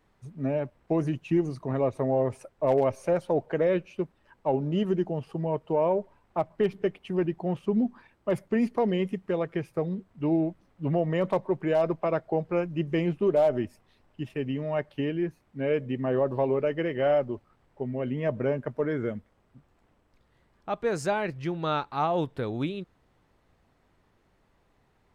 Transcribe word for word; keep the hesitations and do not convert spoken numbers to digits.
né, positivos com relação ao, ao acesso ao crédito, ao nível de consumo atual, a perspectiva de consumo, mas principalmente pela questão do, do momento apropriado para a compra de bens duráveis, que seriam aqueles, né, de maior valor agregado, como a linha branca, por exemplo. Apesar de uma alta, o índice